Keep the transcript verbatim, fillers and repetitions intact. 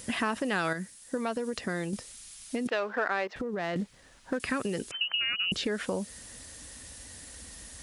half an hour, her mother returned, and though her eyes were red, her countenance cheerful.